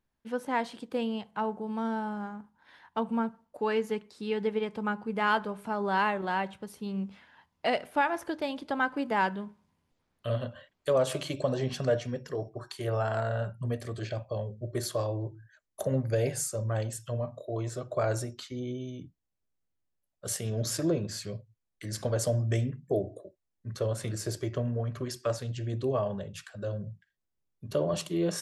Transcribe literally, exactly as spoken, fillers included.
Você acha que tem alguma alguma coisa que eu deveria tomar cuidado ao falar lá, tipo assim, é, formas que eu tenho que tomar cuidado? Aham. Eu acho que quando a gente andar de metrô, porque lá no metrô do Japão o pessoal conversa, mas é uma coisa quase que, assim, um silêncio. Eles conversam bem pouco. Então, assim, eles respeitam muito o espaço individual, né, de cada um. Então, acho que